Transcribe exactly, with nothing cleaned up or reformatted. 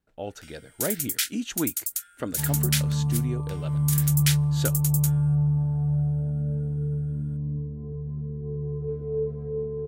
all together, right here, each week, from the comfort of Studio eleven. So,